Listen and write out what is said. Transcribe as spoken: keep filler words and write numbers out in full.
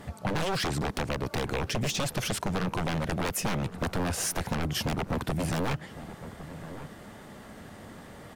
Ona już jest gotowa do tego. Oczywiście jest to wszystko uwarunkowane regulacjami, natomiast z technologicznego punktu widzenia